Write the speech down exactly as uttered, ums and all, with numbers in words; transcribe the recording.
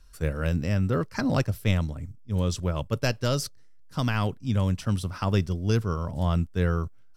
there, and, and they're kind of like a family, you know, as well. But that does come out, you know, in terms of how they deliver on their